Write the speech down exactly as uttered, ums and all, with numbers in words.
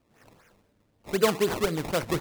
C'est donc aussi un message